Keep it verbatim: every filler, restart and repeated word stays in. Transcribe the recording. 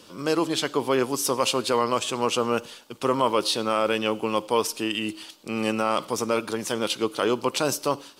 My również jako województwo waszą działalnością możemy promować się na arenie ogólnopolskiej i na, poza granicami naszego kraju, bo często